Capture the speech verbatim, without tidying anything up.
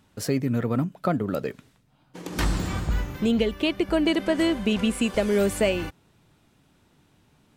செய்தி நிறுவனம் கண்டுள்ளது. நீங்கள் கேட்டுக்கொண்டிருப்பது பிபிசி தமிழோசை.